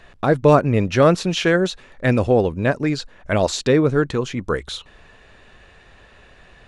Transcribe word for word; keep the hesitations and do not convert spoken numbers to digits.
I've bought in Johnson shares and the whole of Netley's, and I'll stay with her till she breaks.